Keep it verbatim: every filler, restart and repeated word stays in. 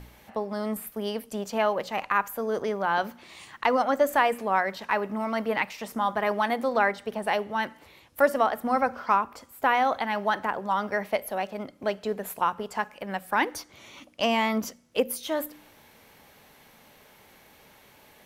balloon sleeve detail, which I absolutely love. I went with a size large. I would normally be an extra small, but I wanted the large because I want, first of all, it's more of a cropped style and I want that longer fit so I can like do the sloppy tuck in the front. And it's just,